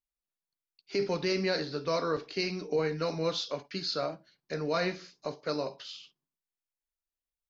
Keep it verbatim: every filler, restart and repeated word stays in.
Hippodamia is the daughter of King Oenomos of Pisa and wife of Pelops.